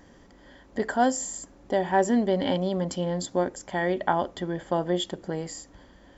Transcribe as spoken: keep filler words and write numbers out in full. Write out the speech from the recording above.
because there hasn't been any maintenance works carried out to refurbish the place